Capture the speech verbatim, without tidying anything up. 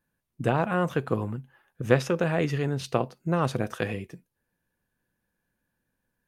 Daar aangekomen vestigde hij zich in een stad Nazareth geheten.